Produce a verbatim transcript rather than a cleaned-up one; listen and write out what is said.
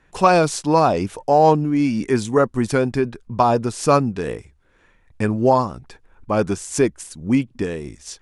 class life, ennui is represented by the Sunday and want by the six weekdays.